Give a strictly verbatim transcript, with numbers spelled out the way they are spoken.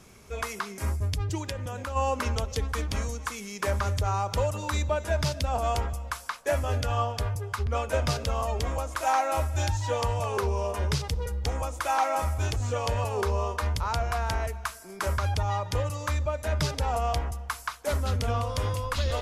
To them no know me, no check the beauty. Them a talk about we, but them a know. Them a know, no them a know. Who a star of the show? Who a star of the show? Alright, them a talk about we, but them a know. Them a know.